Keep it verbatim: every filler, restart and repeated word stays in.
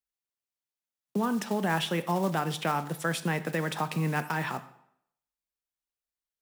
Juan told Ashley all about his job the first night that they were talking in that IHOP.